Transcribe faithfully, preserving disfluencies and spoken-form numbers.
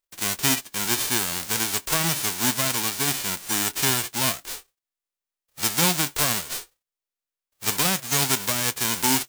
contained in this serum that is a promise of revitalization for your cherished locks. The Velvet Promise. The Black Velvet Biotin Boost